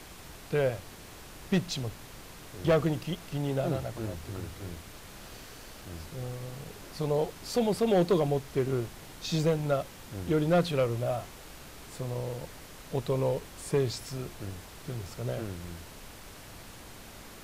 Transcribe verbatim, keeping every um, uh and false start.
でピッチも逆に 気, 気にならなくなってくるという、そのそもそも音が持ってる自然な、よりナチュラルなその音の性質っていうんですかね、